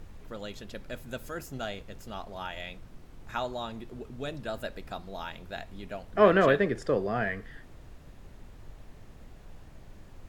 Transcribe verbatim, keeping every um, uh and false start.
relationship, if the first night it's not lying, how long, when does it become lying that you don't oh mention? No, I think it's still lying.